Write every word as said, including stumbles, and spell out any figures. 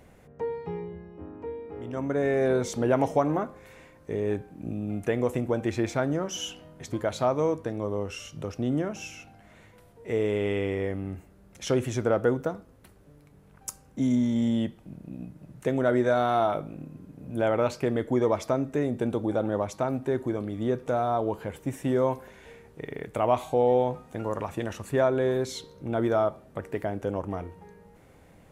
Mi nombre es, me llamo Juanma, eh, tengo cincuenta y seis años, estoy casado, tengo dos, dos niños, eh, soy fisioterapeuta y tengo una vida, la verdad es que me cuido bastante, intento cuidarme bastante, cuido mi dieta, hago ejercicio, eh, trabajo, tengo relaciones sociales, una vida prácticamente normal.